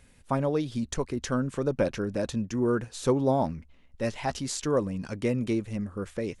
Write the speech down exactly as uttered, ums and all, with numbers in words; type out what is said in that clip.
Finally he took a turn for the better that endured so long that Hattie Sterling again gave him her faith.